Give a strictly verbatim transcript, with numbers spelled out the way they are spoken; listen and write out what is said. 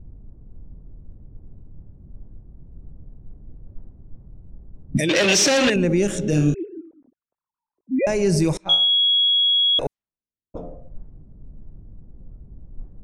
الإنسان اللي بيخدم جايز يحقق